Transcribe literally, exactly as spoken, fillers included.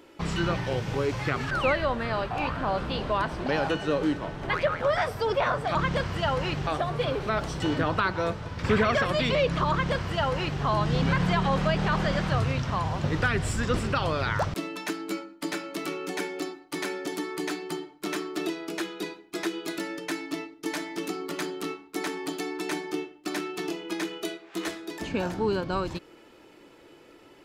吃的藕龟酱，所以我们有芋头、地瓜、薯条，没有就只有芋头，那就不是薯条什么，它就只有芋头。兄弟，那薯条大哥，薯条小弟，芋头它就只有芋头，你它只有藕龟挑，所以就只有芋头。你带吃就知道了啦。全部的都已经。